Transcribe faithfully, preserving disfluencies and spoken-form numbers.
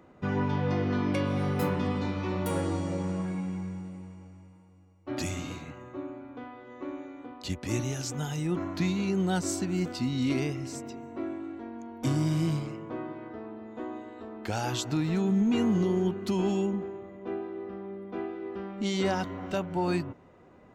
Теперь я знаю, ты на свете есть, и каждую минуту я тобой